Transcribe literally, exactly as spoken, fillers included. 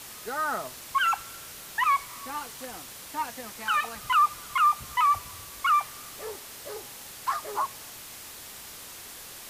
Girl. Talk to him. Talk to him, cowboy.